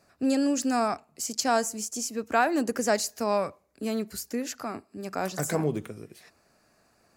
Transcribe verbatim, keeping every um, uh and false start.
Мне нужно сейчас вести себя правильно, доказать, что я не пустышка, мне кажется. А кому доказать?